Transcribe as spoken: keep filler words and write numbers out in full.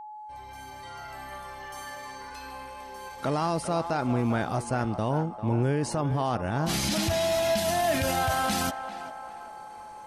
กล่าวสาวตะมือใหม่อสามตองมึงเงยซ้ำฮอดอ่ะ